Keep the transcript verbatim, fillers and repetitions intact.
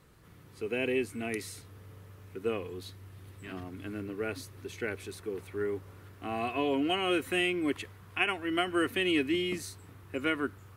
So that is nice for those. Yeah. Um, and then the rest, the straps just go through. Uh, oh, and one other thing, which I don't remember if any of these have ever